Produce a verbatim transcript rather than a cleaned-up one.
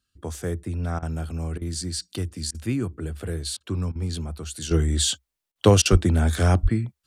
υποθέτει να αναγνωρίζεις και τις δύο πλευρές του νομίσματος της ζωής, τόσο την αγάπη